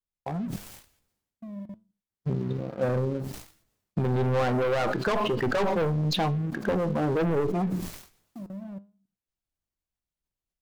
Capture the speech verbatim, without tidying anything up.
uh, mình nhìn ngoài nhiều vào cái cốc, chỉ cái cốc thôi, trong cái cốc không có nhiều khác.